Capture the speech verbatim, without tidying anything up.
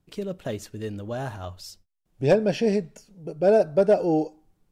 particular place within the warehouse. بهالمشاهد بدأوا